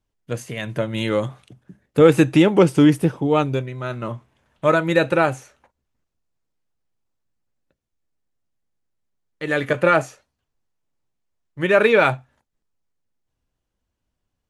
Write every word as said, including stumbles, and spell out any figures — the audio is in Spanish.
Lo siento, amigo. Todo ese tiempo estuviste jugando en mi mano. Ahora mira atrás. El Alcatraz. Mira arriba.